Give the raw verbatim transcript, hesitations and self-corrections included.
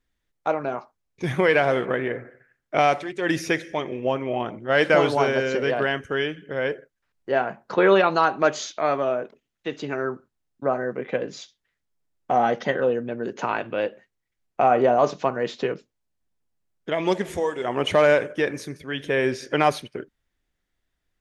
I don't know. Wait, I have it right here. Uh, three thirty-six point one one, right? That was the, it, the yeah. Grand Prix, right? Yeah. Clearly, I'm not much of a fifteen hundred runner because uh, I can't really remember the time. But, uh, yeah, that was a fun race, too. But I'm looking forward to it. I'm going to try to get in some three Ks. Or not some three.